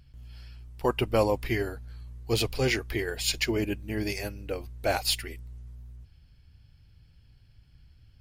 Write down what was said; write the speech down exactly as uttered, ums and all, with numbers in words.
Portobello Pier was a pleasure pier situated near the end of Bath Street.